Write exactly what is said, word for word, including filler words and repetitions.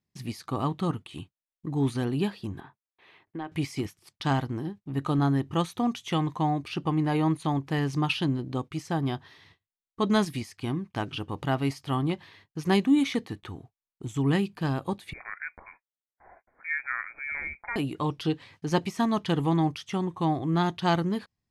Nazwisko autorki Guzel Jachina. Napis jest czarny, wykonany prostą czcionką przypominającą te z maszyny do pisania. Pod nazwiskiem, także po prawej stronie, znajduje się tytuł Zulejka otwiera. I oczy zapisano czerwoną czcionką na czarnych